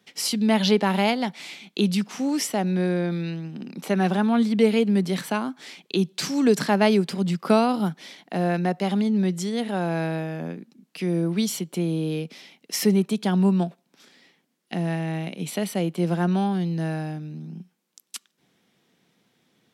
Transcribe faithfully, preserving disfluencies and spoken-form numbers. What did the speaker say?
submergée par elle. Et du coup, ça, me, ça m'a vraiment libérée de me dire ça. Et tout le travail autour du corps euh, m'a permis de me dire euh, que oui, c'était, ce n'était qu'un moment. Euh, et ça, ça a été vraiment une... Euh,